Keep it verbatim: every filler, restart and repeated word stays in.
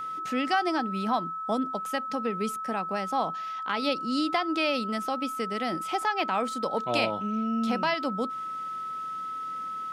불가능한 위험, unacceptable risk라고 해서 아예 이 단계에 있는 서비스들은 세상에 나올 수도 없게 어. 음. 개발도 못